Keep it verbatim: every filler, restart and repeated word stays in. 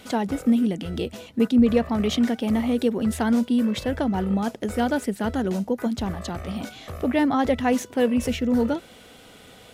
Charges नहीं लगेंगे। Wikimedia foundation का कहना है कि वो इंसानों की मुश्तरका मालूमात ज़्यादा से ज़्यादा लोगों को पहुंचाना चाहते हैं। प्रोग्राम आज अट्ठाईस फरवरी से शुरू होगा।